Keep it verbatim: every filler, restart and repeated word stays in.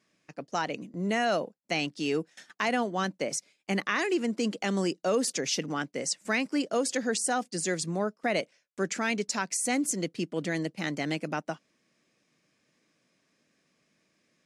Applauding. No, thank you. I don't want this. And I don't even think Emily Oster should want this. Frankly, Oster herself deserves more credit for trying to talk sense into people during the pandemic about the